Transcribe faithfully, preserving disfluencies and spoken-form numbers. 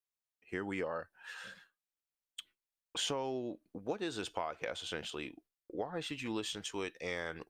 here we are. So what is this podcast essentially? Why should you listen to it, and